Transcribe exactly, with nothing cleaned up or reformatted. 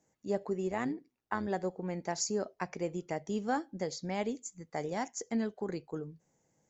i acudiran amb la documentació acreditativa dels mèrits detallats en el currículum.